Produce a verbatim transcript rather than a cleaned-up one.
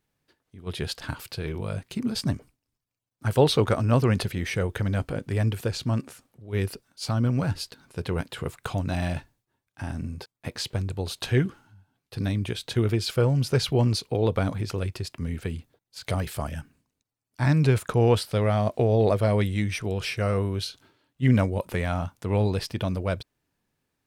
you will just have to uh, keep listening. I've also got another interview show coming up at the end of this month with Simon West, the director of Con Air and Expendables two, to name just two of his films. This one's all about his latest movie, Skyfire. And of course, there are all of our usual shows. You know what they are. They're all listed on the website.